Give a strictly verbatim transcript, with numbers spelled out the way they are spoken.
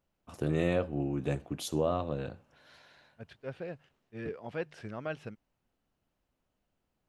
partenaire ou d'un coup de soir. euh. Ah, tout à fait. Et en fait, c'est normal, ça